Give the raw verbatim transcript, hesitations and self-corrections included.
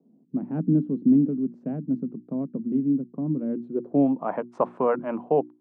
My happiness was mingled with sadness at the thought of leaving the comrades with whom I had suffered and hoped.